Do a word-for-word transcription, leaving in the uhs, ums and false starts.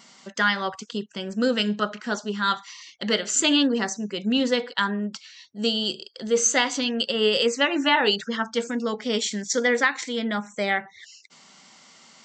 dialogue to keep things moving, but because we have a bit of singing, we have some good music, and the the setting is very varied. We have different locations, so there's actually enough there